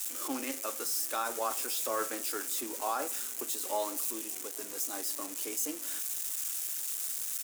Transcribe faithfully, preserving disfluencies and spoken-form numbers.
component of the Skywatcher Starventure two i, which is all included within this nice foam casing.